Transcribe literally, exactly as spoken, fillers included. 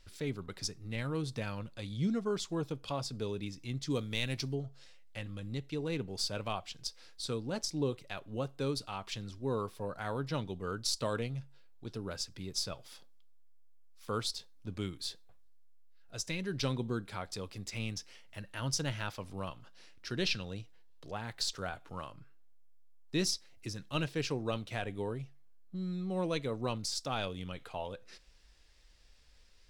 favor because it narrows down a universe worth of possibilities into a manageable and manipulatable set of options. So let's look at what those options were for our jungle bird, starting with the recipe itself. First, the booze. A standard jungle bird cocktail contains an ounce and a half of rum, traditionally blackstrap rum. This is an unofficial rum category, more like a rum style you might call it.